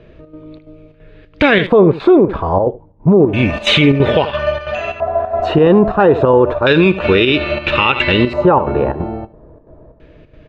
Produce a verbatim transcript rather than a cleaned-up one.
代奉宋朝沐浴清化。前太守陈奎查陈孝廉。